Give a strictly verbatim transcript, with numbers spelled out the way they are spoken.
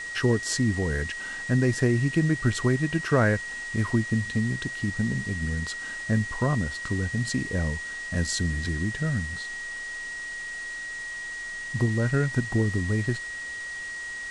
short sea voyage, and they say he can be persuaded to try it if we continue to keep him in ignorance and promise to let him see El as soon as he returns. The letter that bore the latest